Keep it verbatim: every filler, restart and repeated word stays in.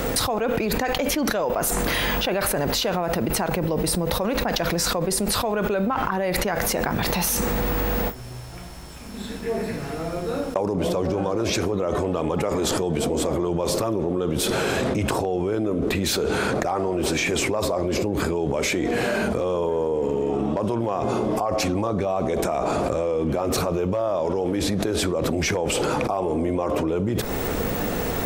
ცხოვრებ პირთა კეთილდღეობას. შეგახსენებთ, შეღავათებით სარგებლობის მოთხოვნით მაჭახლის ხეობის მცხოვრებლებმა არაერთი აქცია გამართეს. აურობის თავმჯდომარეს შეხვედრა ჰქონდა მაჭახლის ხეობის მოსახლეობასთან, რომლებიც ითხოვენ მთის კანონის შესვლას აღნიშნულ ხეობაში. ბატონმა არჩილმა გააკეთა განცხადება, რომ ის ინტენსიურად მუშაობს ამ მიმართულებით.